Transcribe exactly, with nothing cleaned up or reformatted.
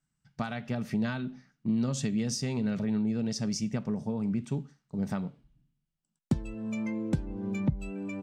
para que al final no se viesen en el Reino Unido en esa visita por los Juegos Invictus. Comenzamos.